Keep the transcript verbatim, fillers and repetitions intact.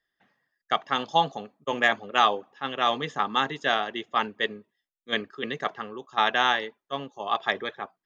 กับทางห้องของโรงแรมของเราทางเราไม่สามารถที่จะ refund เป็นเงินคืนให้กับทางลูกค้าได้ต้องขออภัยด้วยครับ